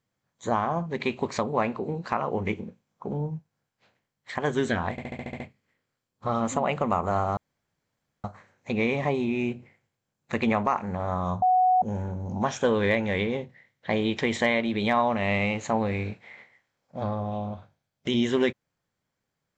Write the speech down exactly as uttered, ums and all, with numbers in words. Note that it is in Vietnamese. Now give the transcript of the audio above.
Giá với cái cuộc sống của anh cũng khá là ổn định, cũng khá là dư dả ấy. Ờ, xong anh còn bảo là anh ấy hay với cái nhóm bạn ờ, ừm, master với anh ấy hay thuê xe đi với nhau này, xong rồi ờ, đi du lịch